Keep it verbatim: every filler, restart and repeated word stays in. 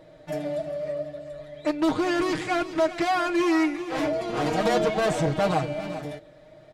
انه غيري خد مكاني. قناة النصر طبعا.